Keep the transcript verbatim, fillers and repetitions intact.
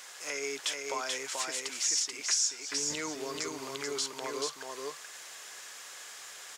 eight by fifty-six, the new one, the newest model.